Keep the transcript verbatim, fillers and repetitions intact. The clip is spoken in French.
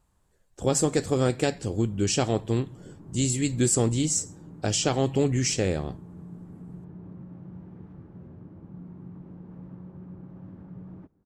trois cent quatre-vingt-quatre route de Charenton, dix-huit, deux cent dix à Charenton-du-Cher.